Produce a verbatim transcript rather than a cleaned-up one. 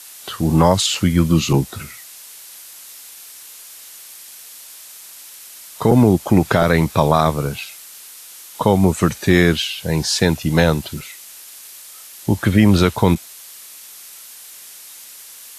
o nosso e o dos outros. Como colocar em palavras, como verter em sentimentos o que vimos acontecer